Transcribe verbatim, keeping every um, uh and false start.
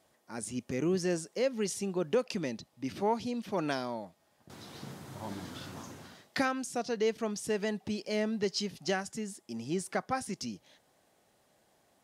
as he peruses every single document before him for now. Come Saturday from seven p m, the Chief Justice, in his capacity